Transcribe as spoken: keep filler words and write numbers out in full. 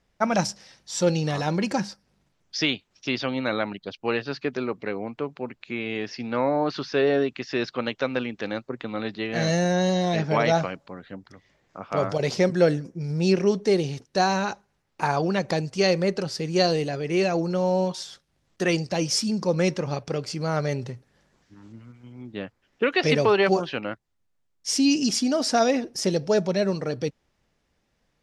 cámaras son inalámbricas? Sí, sí, son inalámbricas. Por eso es que te lo pregunto, porque si no sucede de que se desconectan del internet porque no les llega Ah, el es verdad. Wi-Fi, por ejemplo. Por, Ajá. por ejemplo, el- mi router está a una cantidad de metros, sería de la vereda unos treinta y cinco metros aproximadamente. Mm, ya. Creo que sí Pero podría pu- funcionar. sí, y si no sabes, se le puede poner un repetidor